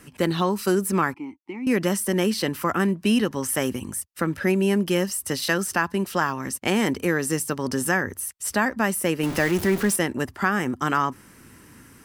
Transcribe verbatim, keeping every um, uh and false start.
Then Whole Foods Market. They're your destination for unbeatable savings. From premium gifts to show-stopping flowers and irresistible desserts. Start by saving thirty-three percent with Prime on all